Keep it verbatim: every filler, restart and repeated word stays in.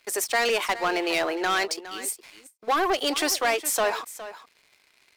because Australia had one in the early nineties. Why were interest rates so high?